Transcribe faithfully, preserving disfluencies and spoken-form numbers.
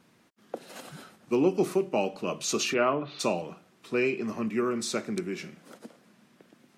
The local football club Social Sol play in the Honduran Second Division.